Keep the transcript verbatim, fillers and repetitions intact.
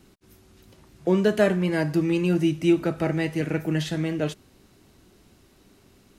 Un determinat domini auditiu que permeti el reconeixement dels